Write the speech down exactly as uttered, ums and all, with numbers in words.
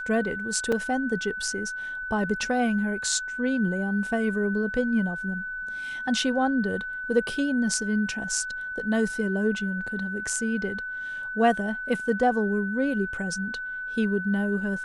dreaded was to offend the gypsies by betraying her extremely unfavourable opinion of them, and she wondered, with a keenness of interest that no theologian could have exceeded, whether, if the devil were really present, he would know her